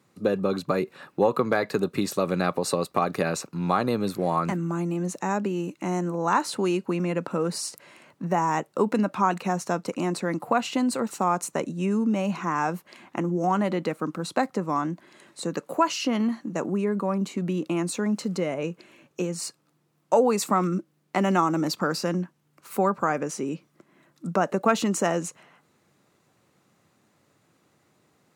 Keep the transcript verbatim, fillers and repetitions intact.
Bedbugs Bite. Welcome back to the Peace, Love, and Applesauce podcast. My name is Juan. And my name is Abby. And last week we made a post that opened the podcast up to answering questions or thoughts that you may have and wanted a different perspective on. So the question that we are going to be answering today is always from an anonymous person for privacy. But the question says,